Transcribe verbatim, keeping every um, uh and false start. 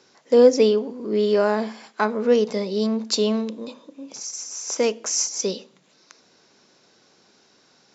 Lucy was buried in gymnastics.